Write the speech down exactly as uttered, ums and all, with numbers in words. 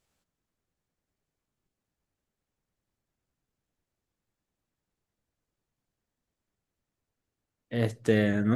Este, no,